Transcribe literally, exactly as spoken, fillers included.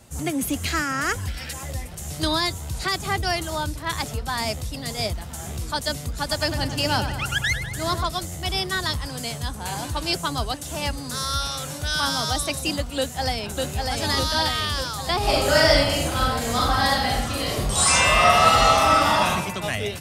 หนึ่งสิคะหนูว่าถ้าถ้าโดยรวมถ้าอธิบายพี่ณเดชน์อะค่ะเขาจะเขาจะเป็นคนที่แบบหนูว่าเขาก็ไม่ได้น่ารักอนุเนตนะคะเขามีความแบบว่าเข้มความแบบว่าเซ็กซี่ลึกๆอะไรลึกอะไรเพราะฉะนั้นก็ก็เห็นด้วยเลยที่เขาหนูว่าเขาน่าจะเป็นที่หนึ่งที่ตรงไหน